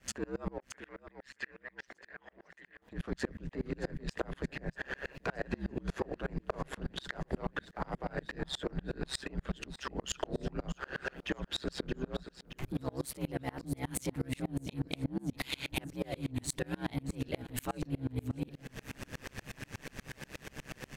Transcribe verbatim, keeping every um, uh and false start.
steder, hvor flytningsstillingen er hurtig. Det er for eksempel dele af Vestafrika. Der er det en udfordring at få skabt nok arbejde, sundhedsinfrastruktur, skoler, jobs osv. I vores del af verden er situationen en anden. Her bliver en større andel af befolkningen nemlig